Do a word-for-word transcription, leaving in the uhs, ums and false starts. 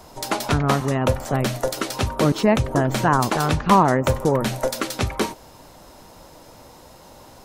on our website, or check us out on CarSport.